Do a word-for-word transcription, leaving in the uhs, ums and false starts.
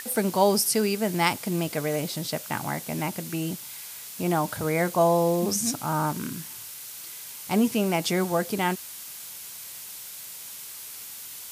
different goals too. Even that could make a relationship not work, and that could be, you know, career goals, mm-hmm. um, anything that you're working on.